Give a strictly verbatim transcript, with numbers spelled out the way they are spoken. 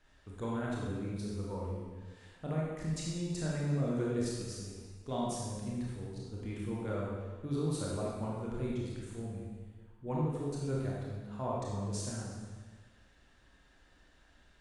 have gone out of the leaves of the volume, and I continued turning them over listlessly, glancing at intervals at the beautiful girl, who was also like one of the pages before me, wonderful to look at and hard to understand.